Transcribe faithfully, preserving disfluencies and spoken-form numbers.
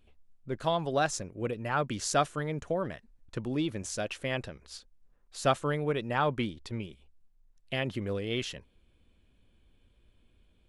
The convalescent, would it now be suffering and torment to believe in such phantoms? Suffering would it now be to me, and humiliation.